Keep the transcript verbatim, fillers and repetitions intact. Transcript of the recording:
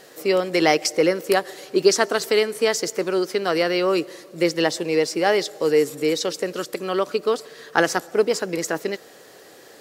de la excelencia y que esa transferencia se esté produciendo a día de hoy desde las universidades o desde esos centros tecnológicos a las propias administraciones.